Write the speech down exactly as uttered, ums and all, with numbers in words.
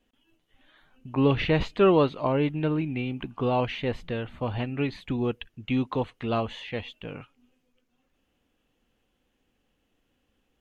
Gloucester was originally named Gloucester for Henry Stuart, Duke of Gloucester.